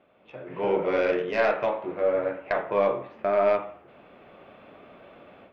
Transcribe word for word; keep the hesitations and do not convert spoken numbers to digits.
Chat go over, yeah, talk to her, help her out with stuff.